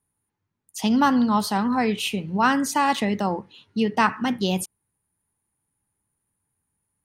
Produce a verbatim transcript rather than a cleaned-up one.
請問我想去荃灣沙咀道要搭乜嘢